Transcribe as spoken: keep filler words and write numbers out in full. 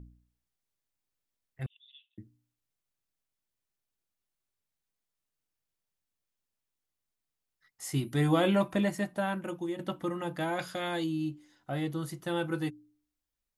Eh sì. Sí, pero igual los P L C estaban recubiertos por una caja y había todo un sistema de protección.